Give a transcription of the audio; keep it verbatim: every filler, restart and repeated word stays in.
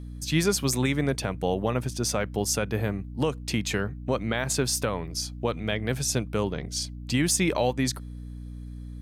As Jesus was leaving the temple, one of his disciples said to him, "Look, teacher, what massive stones, what magnificent buildings. Do you see all these